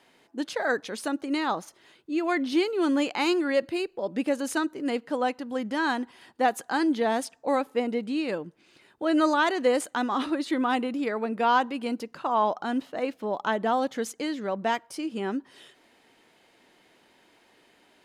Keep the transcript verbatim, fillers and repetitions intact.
the church or something else. You are genuinely angry at people because of something they've collectively done that's unjust or offended you. Well, in the light of this, I'm always reminded here when God began to call unfaithful, idolatrous Israel back to him,